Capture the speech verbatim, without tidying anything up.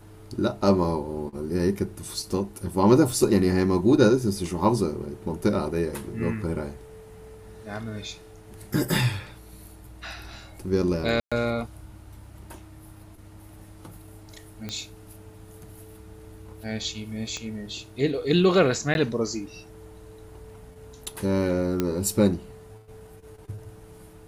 لا، ما هو اللي هي كانت فسطاط، هو عامة فسطاط يعني، هي موجودة دلوقتي بس مش محافظة، بقت منطقة عادية يعني جوه امم القاهرة يعني. يا عم ماشي. طب يلا يا عم. آه ماشي ماشي ماشي ماشي. ايه ال- إيه اللغة الرسمية للبرازيل؟ آه، اسباني.